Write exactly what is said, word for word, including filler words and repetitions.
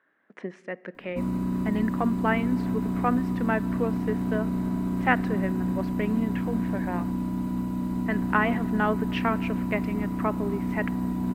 'Tis, said the Cape, and in compliance with a promise to my poor sister, said to him and was bringing it home for her. And I have now the charge of getting it properly set